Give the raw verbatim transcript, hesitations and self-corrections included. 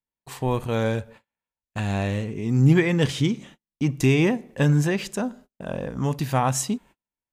voor uh, uh, nieuwe energie, ideeën, inzichten, uh, motivatie.